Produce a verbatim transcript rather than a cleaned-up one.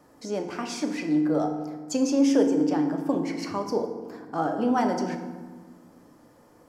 实践它是不是一个精心设计的这样一个奉旨操作。呃，另外呢就是